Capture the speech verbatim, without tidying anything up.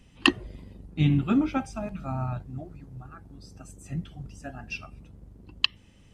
In römischer Zeit war Noviomagus das Zentrum dieser Landschaft.